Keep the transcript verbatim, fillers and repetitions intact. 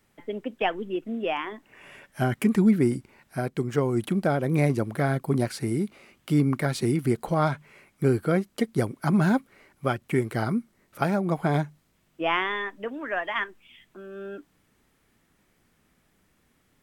Xin kính chào quý vị thính giả. À, kính thưa quý vị, à, tuần rồi chúng ta đã nghe giọng ca của nhạc sĩ kiêm ca sĩ Việt Khoa, người có chất giọng ấm áp và truyền cảm, phải không Ngọc Hà? Dạ, đúng rồi đó anh. Uhm...